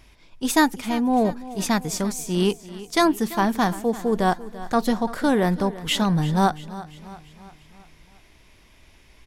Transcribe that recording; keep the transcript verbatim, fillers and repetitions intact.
一下子开幕，一下子休息，这样子反反复复的，到最后客人都不上门了。